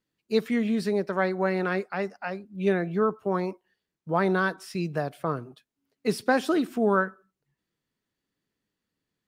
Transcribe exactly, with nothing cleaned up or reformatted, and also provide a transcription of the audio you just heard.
if you're using it the right way. And I, I, I, you know, your point, why not seed that fund, especially for